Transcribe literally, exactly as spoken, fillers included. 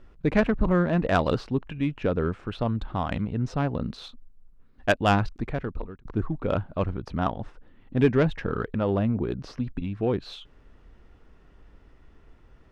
The caterpillar and Alice looked at each other for some time in silence. At last the caterpillar took the hookah out of its mouth, and addressed her in a languid, sleepy voice.